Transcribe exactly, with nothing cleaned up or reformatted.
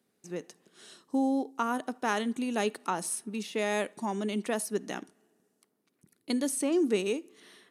with, who are apparently like us. We share common interests with them. In the same way,